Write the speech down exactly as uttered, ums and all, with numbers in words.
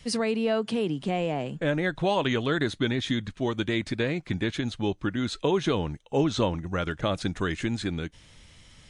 News Radio K D K A. An air quality alert has been issued for the day today. Conditions will produce ozone, ozone rather concentrations in the